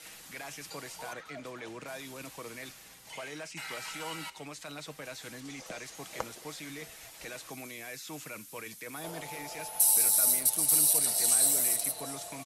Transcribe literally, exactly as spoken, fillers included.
Gracias por estar en W Radio. Bueno, coronel, ¿cuál es la situación? ¿Cómo están las operaciones militares? Porque no es posible que las comunidades sufran por el tema de emergencias, pero también sufren por el tema de violencia y por los